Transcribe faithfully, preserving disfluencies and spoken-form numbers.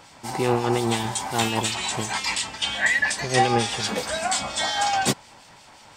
yung ano niya, camera. Okay naman siya.